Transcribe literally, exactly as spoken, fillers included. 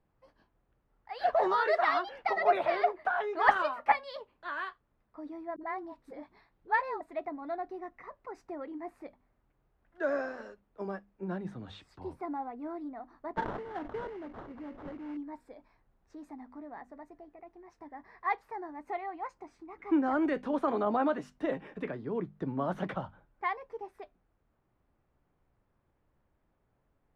おまわりさん、ここに変態が。お静かに。あ、今宵は満月。我を忘れたもののけが闊歩しております。えー、お前、何その尻尾。四季様は幼理の、私には業務の続きを継いでおります。小さな頃は遊ばせていただきましたが、アキ様はそれをよしとしなかった。なんで父さんの名前まで知って。てか、幼理ってまさか。タヌキです。